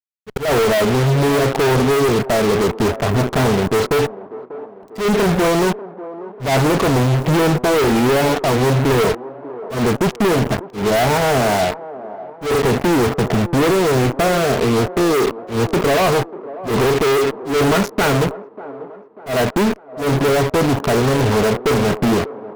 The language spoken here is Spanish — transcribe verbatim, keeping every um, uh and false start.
laboral no es muy acorde para lo que tú estás buscando. Entonces, siempre es bueno darle como un tiempo de vida a un empleo. Cuando tú sientas que ya los objetivos se cumplieron en, esta, en, este, en este trabajo, yo creo que lo más sano para ti siempre va a ser buscar una mejor alternativa.